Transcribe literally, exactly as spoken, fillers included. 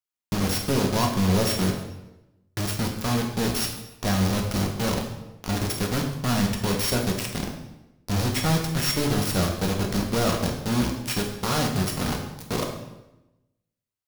and was still walking westward, and spent five weeks down Redfield Hill, on his direct line towards Suffolk Street, and he tried to persuade himself that it would be well that he should buy his land for